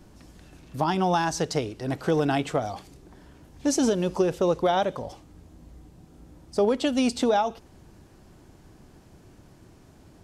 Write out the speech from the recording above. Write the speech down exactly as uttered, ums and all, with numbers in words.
Vinyl acetate and acrylonitrile. This is a nucleophilic radical. So which of these two alkenes